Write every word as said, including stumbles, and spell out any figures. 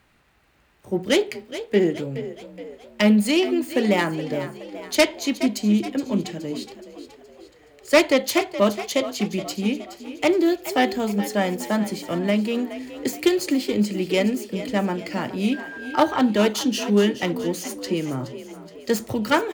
Rubrik Bildung. Ein Segen für Lernende. ChatGPT im Unterricht. Seit der Chatbot ChatGPT Ende zweitausendzweiundzwanzig online ging, ist künstliche Intelligenz in Klammern K I auch an deutschen Schulen ein großes Thema. Das Programm